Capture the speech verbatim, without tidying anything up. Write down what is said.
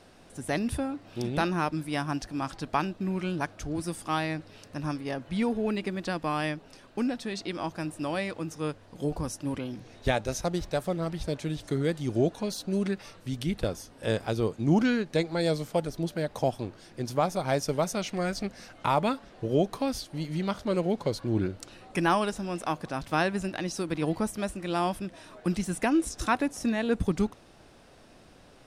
Senfe, mhm. dann haben wir handgemachte Bandnudeln, laktosefrei, dann haben wir Biohonige mit dabei und natürlich eben auch ganz neu unsere Rohkostnudeln. Ja, das habe ich, davon habe ich natürlich gehört, die Rohkostnudel, wie geht das? Äh, also Nudel denkt man ja sofort, das muss man ja kochen, ins Wasser, heiße Wasser schmeißen, aber Rohkost, wie, wie macht man eine Rohkostnudel? Genau, das haben wir uns auch gedacht, weil wir sind eigentlich so über die Rohkostmessen gelaufen und dieses ganz traditionelle Produkt